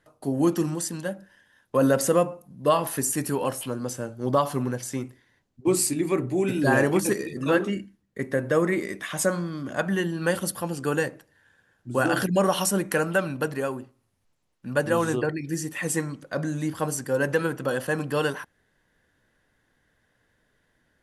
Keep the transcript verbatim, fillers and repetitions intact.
قوته الموسم ده، ولا بسبب ضعف السيتي وارسنال مثلا وضعف المنافسين؟ بص انت ليفربول يعني بص كده كده قوي. دلوقتي، انت الدوري اتحسم قبل ما يخلص بخمس جولات، واخر بالظبط. مره حصل الكلام ده من بدري قوي. من بدري قوي ان الدوري بالظبط. الانجليزي يتحسم قبل ليه بخمس جولات، دايما بتبقى فاهم الجوله